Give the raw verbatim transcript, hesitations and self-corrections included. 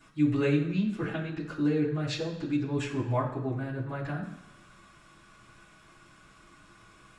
You blame me for having declared myself to be the most remarkable man of my time?